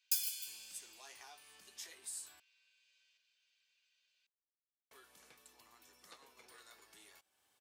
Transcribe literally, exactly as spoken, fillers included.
So do I have the chase? one hundred, but I don't know where that would be at.